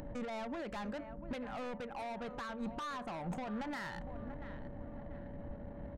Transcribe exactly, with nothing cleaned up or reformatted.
แล้วผู้จัดการก็เป็นเออเป็นอไปตามอีป้าสองคนนั่นน่ะ